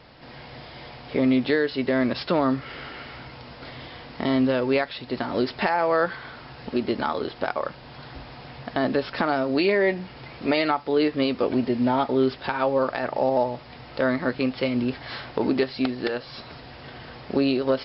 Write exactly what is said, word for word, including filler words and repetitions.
here in New Jersey during the storm. And uh, we actually did not lose power. We did not lose power. And that's kind of weird. You may not believe me, but we did not lose power at all during Hurricane Sandy. But we just used this. We let's